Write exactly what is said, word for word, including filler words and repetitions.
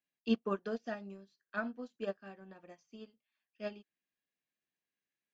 Y por dos años ambos viajaron a Brasil realizando giras.